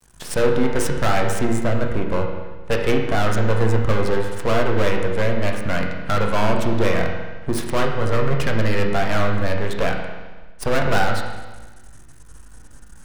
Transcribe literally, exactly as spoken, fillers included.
So deep a surprise seized on the people that eight thousand of his opposers fled away the very next night out of all Judea, whose flight was only terminated by Alexander's death. So at last,